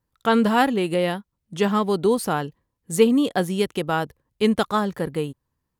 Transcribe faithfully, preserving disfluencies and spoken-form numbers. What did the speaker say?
قندھار لے گیا جہاں وہ دو سال ذہنی اذیت کے بعد انتقال کر گئی۔